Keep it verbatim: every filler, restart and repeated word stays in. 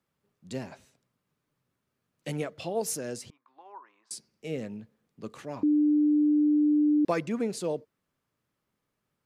death. And yet Paul says he glories in the cross. By doing so,